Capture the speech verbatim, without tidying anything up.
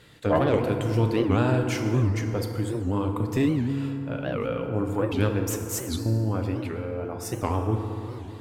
T'as t'as toujours des matchs où tu passes plus ou moins à côté. Euh, on le voit bien même cette saison avec. Euh, alors c'est pas un rôle